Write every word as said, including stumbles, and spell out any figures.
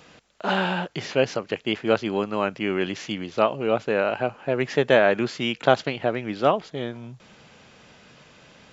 uh it's very subjective because you won't know until you really see result because uh ha~ having said that I do see classmate having results and